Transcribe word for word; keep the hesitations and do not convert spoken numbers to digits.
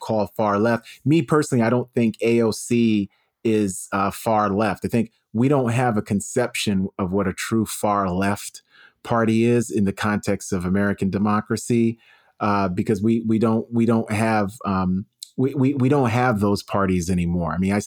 call far left. Me personally, I don't think A O C is uh, far left. I think we don't have a conception of what a true far left party is in the context of American democracy, uh, because we we don't we don't have um, we, we we don't have those parties anymore. I mean, I